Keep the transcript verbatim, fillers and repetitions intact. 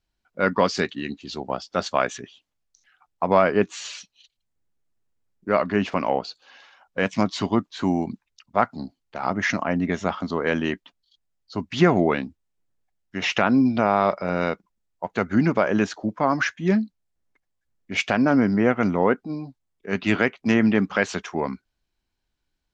Äh, Gothic, irgendwie sowas, das weiß ich. Aber jetzt, ja, gehe ich von aus. Jetzt mal zurück zu Wacken. Da habe ich schon einige Sachen so erlebt. So Bier holen. Wir standen da, äh, auf der Bühne bei Alice Cooper am Spielen. Wir standen da mit mehreren Leuten, äh, direkt neben dem Presseturm.